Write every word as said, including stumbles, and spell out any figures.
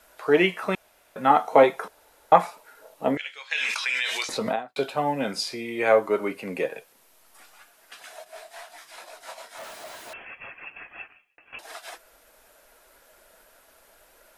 pretty clean, but not quite clean enough. I'm going to go ahead and clean it with some acetone and see how good we can get it.